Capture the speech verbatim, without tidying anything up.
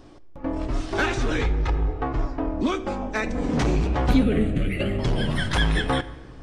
Ashley! Look at me!